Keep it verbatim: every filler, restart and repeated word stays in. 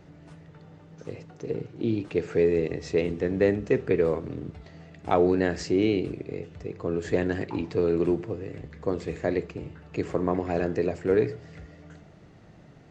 este, y que Fede sea intendente, pero aún así este, con Luciana y todo el grupo de concejales que, que formamos Adelante Las Flores,